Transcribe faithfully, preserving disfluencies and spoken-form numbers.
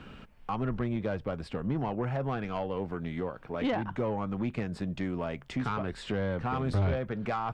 I'm going to bring you guys by the store. Meanwhile, we're headlining all over New York. Like, yeah. we'd go on the weekends and do, like, two comic strip, comic strip, right. and goth